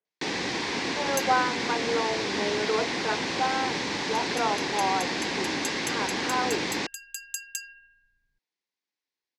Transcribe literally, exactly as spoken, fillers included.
เธอวางมันลงในรถรับจ้างและรอคอยถึงทางเข้า